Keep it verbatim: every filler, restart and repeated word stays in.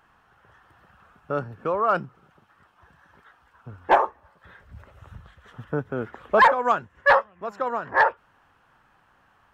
Uh, go run. Let's go run. Let's go run.